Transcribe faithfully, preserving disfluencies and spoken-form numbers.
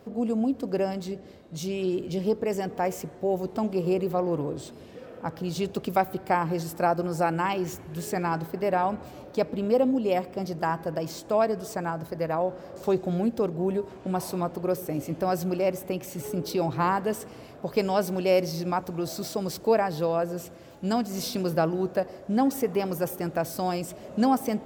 orgulho muito grande de, de representar esse povo tão guerreiro e valoroso. Acredito que vai ficar registrado nos anais do Senado Federal que a primeira mulher candidata da história do Senado Federal foi, com muito orgulho, uma sul-mato-grossense. Então, as mulheres têm que se sentir honradas, porque nós, mulheres de Mato Grosso do Sul, somos corajosas, não desistimos da luta, não cedemos às tentações, não assentamos